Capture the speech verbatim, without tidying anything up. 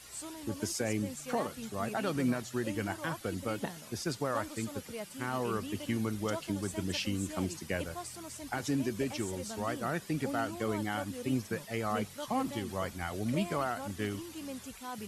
with the same product, right? I don't think that's really going to happen, but this is where I think that the power of the human working with the machine comes together. As individuals, right, I think about going out and things that A I can't do right now. When we go out and do